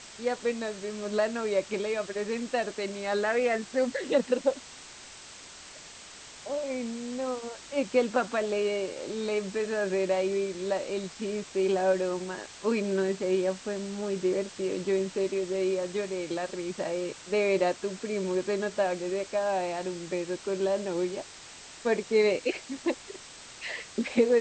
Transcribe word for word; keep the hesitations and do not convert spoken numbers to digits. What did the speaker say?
Y apenas vimos la novia que le iba a presentar, tenía el labial súper rojo. Ay, no, es que el papá le, le empezó a hacer ahí la- el chiste y la broma. Uy, no, ese día fue muy divertido. Yo en serio ese día lloré de la risa de, de ver a tu primo que se notaba que se acaba de dar un beso con la novia, porque luego